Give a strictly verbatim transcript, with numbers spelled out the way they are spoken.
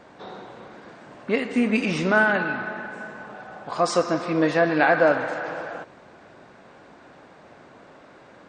يأتي بإجمال وخاصة في مجال العدد.